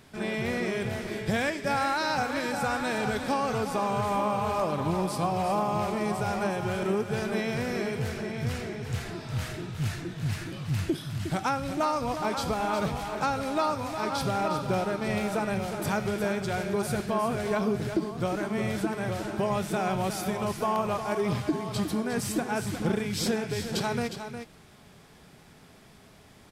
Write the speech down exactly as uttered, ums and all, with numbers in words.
هیدر میزنه به کار و زار، موسا میزنه به رود نیل. الله اکبر الله اکبر داره میزنه طبل جنگ و سپاه یهود داره میزنه. بازم آستین و بالا علی کی تونسته از ریشه بکنه.